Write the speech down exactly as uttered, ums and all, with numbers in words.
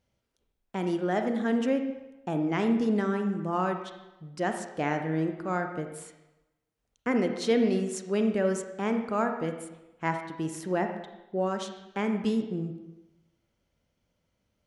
and eleven hundred ninety-nine large dust-gathering carpets. And the chimneys, windows, and carpets have to be swept, washed, and beaten.